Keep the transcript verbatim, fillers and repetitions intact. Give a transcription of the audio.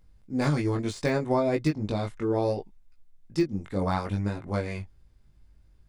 Now you understand why I didn't, after all, didn't go out in that way.